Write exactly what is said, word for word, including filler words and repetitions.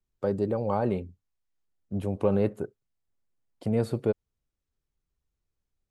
O pai dele é um alien de um planeta que nem o super.